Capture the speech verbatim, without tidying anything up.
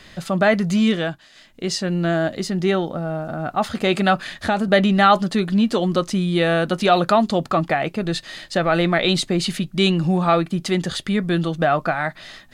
Van beide dieren is een, uh, is een deel uh, afgekeken. Nou gaat het bij die naald natuurlijk niet om dat die, uh, dat die alle kanten op kan kijken. Dus ze hebben alleen maar één specifiek ding. Hoe hou ik die twintig spierbundels bij elkaar?